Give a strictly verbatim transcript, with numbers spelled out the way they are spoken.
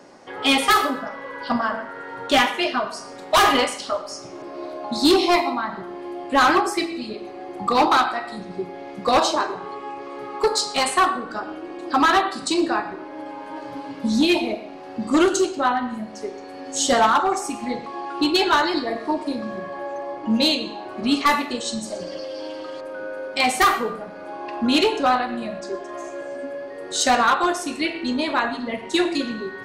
ऐसा होगा हमारा कैफे हाउस और रेस्ट हाउस। ये है हमारी प्राणों से प्रिय गौ माता के लिए गौशाला। कुछ ऐसा होगा हमारा किचन गार्डन। ये है गुरुजी द्वारा नियंत्रित शराब और सिगरेट पीने वाले लड़कों के लिए मेल रिहैबिलिटेशन सेंटर। ऐसा होगा मेरे द्वारा नियंत्रित शराब और सिगरेट पीने वाली लड़कियों के लिए